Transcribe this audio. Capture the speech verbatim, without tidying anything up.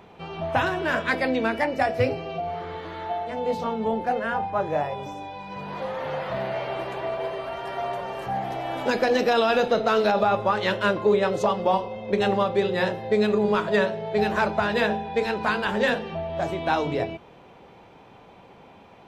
Tanah akan dimakan cacing. Yang disombongkan apa, guys? Makanya kalau ada tetangga bapak yang angkuh, yang sombong, dengan mobilnya, dengan rumahnya, dengan hartanya, dengan tanahnya, kasih tahu dia.